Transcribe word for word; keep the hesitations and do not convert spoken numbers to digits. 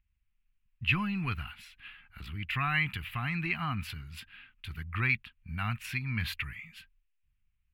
Join with us as we try to find the answers to the great Nazi mysteries.